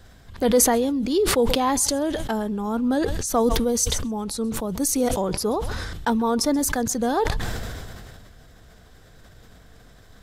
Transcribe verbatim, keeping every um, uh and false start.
Let us I am the forecasted uh, normal southwest monsoon for this year also. A monsoon is considered